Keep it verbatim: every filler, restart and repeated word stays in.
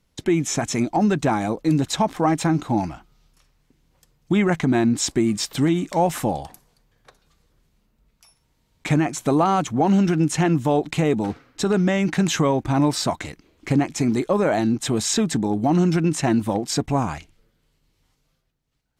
speed setting on the dial in the top right-hand corner. We recommend speeds three or four. Connect the large one hundred ten volt cable to the main control panel socket, connecting the other end to a suitable one hundred ten volt supply.